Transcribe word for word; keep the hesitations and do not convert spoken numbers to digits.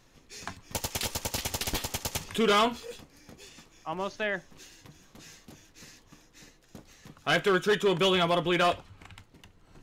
Two down. Almost there. I have to retreat to a building. I'm about to bleed out.